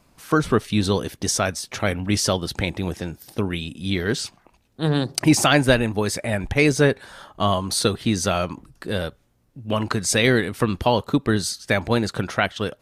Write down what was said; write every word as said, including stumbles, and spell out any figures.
first refusal if he decides to try and resell this painting within three years. Mm-hmm. He signs that invoice and pays it. Um, so he's, um, uh, one could say, or from Paula Cooper's standpoint, is contractually